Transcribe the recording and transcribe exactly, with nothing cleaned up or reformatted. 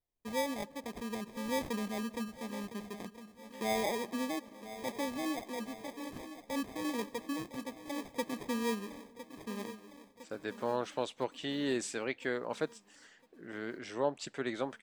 mais après quand tu viens plier, c'est des réalités différentes. L'idée, ça fait la, la différence entre les techniques interférences que contribuer. Ça dépend, je pense, pour qui, et c'est vrai que, en fait, je, je vois un petit peu l'exemple